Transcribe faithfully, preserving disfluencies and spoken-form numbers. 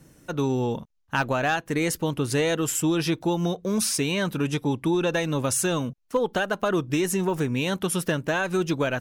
A Guará três ponto zero surge como um centro de cultura da inovação, voltada para o desenvolvimento sustentável de Guará